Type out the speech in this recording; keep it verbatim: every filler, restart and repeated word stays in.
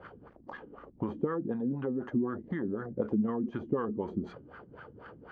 We'll start and end our tour here at the Norwich Historical Society.